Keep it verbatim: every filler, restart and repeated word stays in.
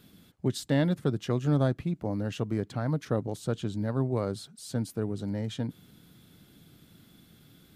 which standeth for the children of thy people, and there shall be a time of trouble such as never was since there was a nation.